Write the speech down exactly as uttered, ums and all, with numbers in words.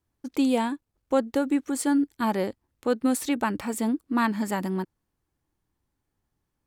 तृतीया पद्म विभूषण आरो पद्मश्री बान्थाजों मान होजादोंमोन।